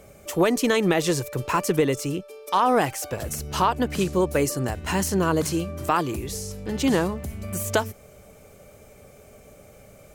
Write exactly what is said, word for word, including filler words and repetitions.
twenty-nine measures of compatibility, our experts partner people based on their personality, values, and, you know, the stuff